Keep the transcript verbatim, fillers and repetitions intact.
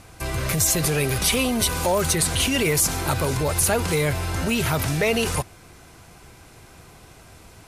Considering a change or just curious about what's out there, we have many